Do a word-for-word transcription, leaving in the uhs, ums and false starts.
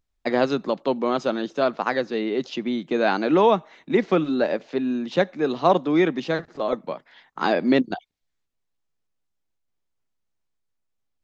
اجهزه لابتوب مثلا يشتغل في حاجه زي اتش بي كده، يعني اللي هو ليه في ال... في الشكل الهاردوير بشكل اكبر ع- من